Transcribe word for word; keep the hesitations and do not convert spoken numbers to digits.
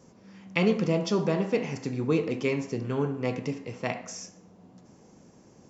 any potential benefit has to be weighed against the known negative effects